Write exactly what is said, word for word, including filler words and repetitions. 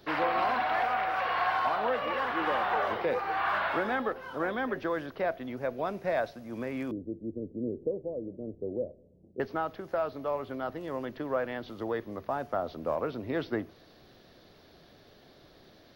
Onward, you go. Okay. Remember, remember, George, as captain, you have one pass that you may use if you think you need. So far, you've done so well. It's now two thousand dollars or nothing. You're only two right answers away from the five thousand dollars. And here's the